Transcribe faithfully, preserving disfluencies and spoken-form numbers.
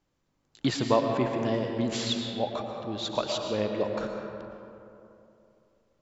It's about fifty-nine minutes walk to Scotts Square Block.